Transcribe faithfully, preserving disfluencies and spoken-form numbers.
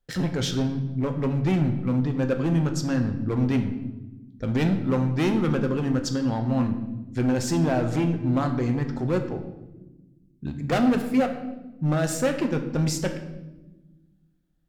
איך מקשרים? לומדים, לומדים, מדברים עם עצמנו, לומדים. אתה מבין? לומדים ומדברים עם עצמנו המון, ומנסים להבין מה באמת קורה פה. גם לפי המעשה, אתה, אתה מסתכל...